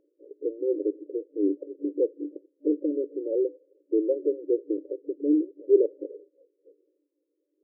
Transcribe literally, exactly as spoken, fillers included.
comme membre du Conseil consultatif international de l'Organisation africaine de la presse.